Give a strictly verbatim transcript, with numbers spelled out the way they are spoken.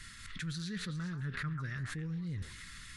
It was as if a man had come there and fallen in.